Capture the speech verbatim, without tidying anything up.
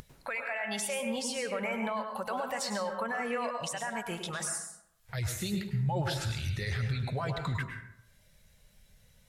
これからにせんにじゅうごねんの子どもたちの行いを見定めていきます。I think mostly they have been quite good.